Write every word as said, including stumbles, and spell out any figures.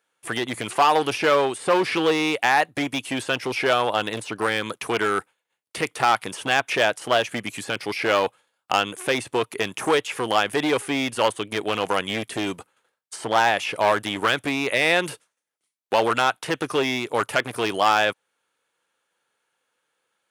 Forget you can follow the show socially at B B Q Central Show on Instagram, Twitter, TikTok, and Snapchat slash B B Q Central Show on Facebook and Twitch for live video feeds. Also get one over on YouTube slash R D Rempe. And while we're not typically or technically live